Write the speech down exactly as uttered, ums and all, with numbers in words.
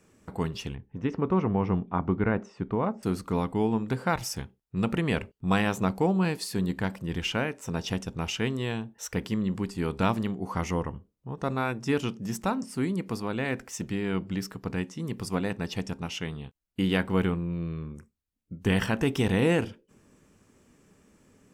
Закончили. Здесь мы тоже можем обыграть ситуацию с глаголом «dejarse». Например, моя знакомая все никак не решается начать отношения с каким-нибудь ее давним ухажером. Вот она держит дистанцию и не позволяет к себе близко подойти, не позволяет начать отношения. И я говорю «déjate querer».